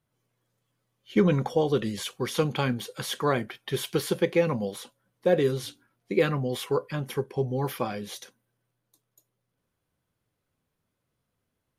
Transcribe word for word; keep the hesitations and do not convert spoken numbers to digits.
Human qualities were sometimes ascribed to specific animals, that is, the animals were anthropomorphized.